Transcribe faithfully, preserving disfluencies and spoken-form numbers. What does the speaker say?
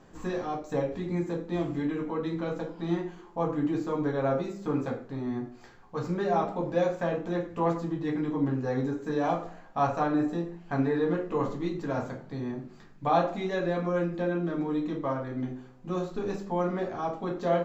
से आप सेल्फी खींच सकते हैं, वीडियो रिकॉर्डिंग कर सकते हैं और वीडियो सॉन्ग वगैरह भी सुन सकते हैं। उसमें आपको बैक साइड पर एक टॉर्च भी देखने को मिल जाएगी, जिससे आप आसानी से अंधेरे में टॉर्च भी जला सकते हैं। बात की जाए रैम और इंटरनल मेमोरी के बारे में दोस्तों, इस फ़ोन में आपको चार